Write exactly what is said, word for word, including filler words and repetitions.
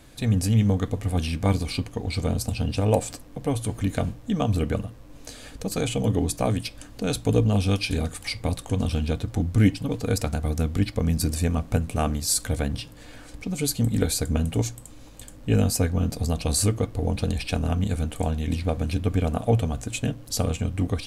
gdzie między innymi mogę poprowadzić bardzo szybko używając narzędzia Loft. Po prostu klikam i mam zrobione. To, co jeszcze mogę ustawić, to jest podobna rzecz jak w przypadku narzędzia typu Bridge, no bo to jest tak naprawdę bridge pomiędzy dwiema pętlami z krawędzi. Przede wszystkim ilość segmentów. Jeden segment oznacza zwykłe połączenie ścianami, ewentualnie liczba będzie dobierana automatycznie, zależnie od długości